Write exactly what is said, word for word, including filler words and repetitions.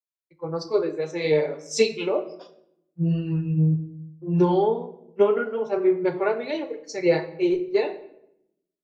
que conozco desde hace siglos, mm, no, no, no, no, o sea, mi mejor amiga yo creo que sería ella,